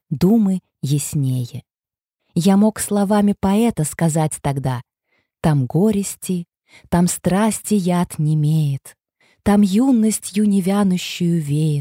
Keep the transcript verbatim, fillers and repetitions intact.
думы яснее. Я мог словами поэта сказать тогда: там горести, там страсти яд немеет, там юностью невянущую веет.